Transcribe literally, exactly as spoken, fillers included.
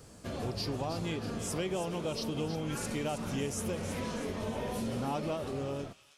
Očuvanje svega onoga što Domovinski rat jeste, nagla,